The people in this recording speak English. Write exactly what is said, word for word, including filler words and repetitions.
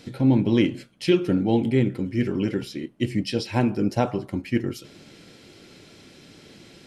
It's a common belief. Children won't gain computer literacy if you just hand them tablet computers.